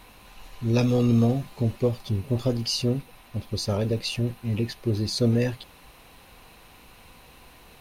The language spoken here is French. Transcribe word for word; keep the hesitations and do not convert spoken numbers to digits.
L'amendement comporte une contradiction entre sa rédaction et l'exposé sommaire qui l'accompagne.